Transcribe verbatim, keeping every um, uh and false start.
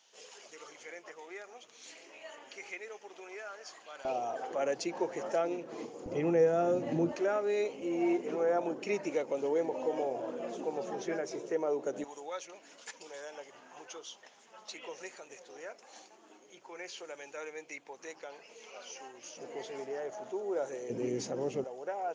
de los diferentes gobiernos, que genera oportunidades para, para chicos que están en una edad muy clave y en una edad muy crítica cuando vemos cómo, cómo funciona el sistema educativo uruguayo, una edad en la que muchos chicos dejan de estudiar y con eso lamentablemente hipotecan sus, sus posibilidades futuras de, de desarrollo laboral.